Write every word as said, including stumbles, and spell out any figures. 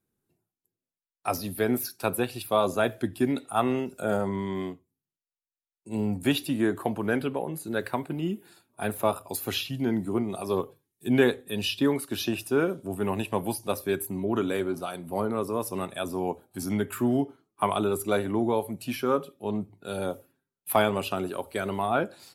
Also Events tatsächlich war seit Beginn an ähm, eine wichtige Komponente bei uns in der Company, einfach aus verschiedenen Gründen. Also in der Entstehungsgeschichte, wo wir noch nicht mal wussten, dass wir jetzt ein Modelabel sein wollen oder sowas, sondern eher so, wir sind eine Crew, haben alle das gleiche Logo auf dem T-Shirt und äh, feiern wahrscheinlich auch gerne mal.